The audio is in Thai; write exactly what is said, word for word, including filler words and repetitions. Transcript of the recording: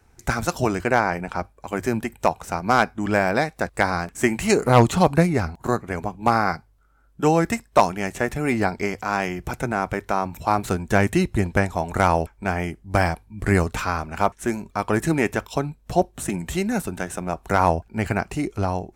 ตามสักคนเลยก็ได้นะครับอัลกอริทึม TikTok สามารถดูแลและจัดการสิ่งที่เราชอบได้อย่างรวดเร็วมากๆโดย TikTok เนี่ยใช้เทคโนโลยีอย่าง เอ ไอ พัฒนาไปตามความสนใจที่เปลี่ยนแปลงของเราในแบบเรียลไทม์นะครับซึ่งอัลกอริทึมเนี่ยจะค้นพบสิ่งที่น่าสนใจสำหรับเราในขณะที่เรา